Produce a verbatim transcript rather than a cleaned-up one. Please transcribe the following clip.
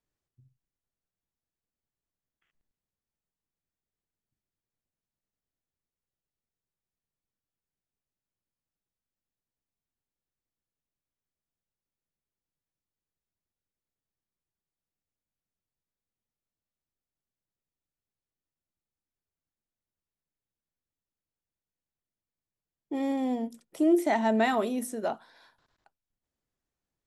嗯，听起来还蛮有意思的。